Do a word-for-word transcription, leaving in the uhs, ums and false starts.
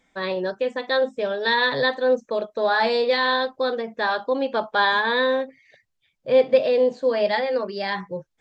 Imagino que esa canción la, la transportó a ella cuando estaba con mi papá eh, de- en su era de noviazgo.